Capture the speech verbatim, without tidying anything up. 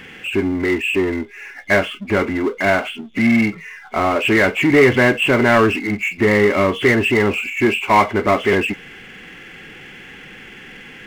Mason S W S B. Uh, so yeah, two-day event, seven hours each day of fantasy analysts just talking about fantasy